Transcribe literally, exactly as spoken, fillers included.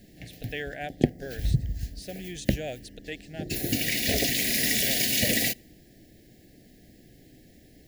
but they are apt to burst. Some use jugs, but they cannot be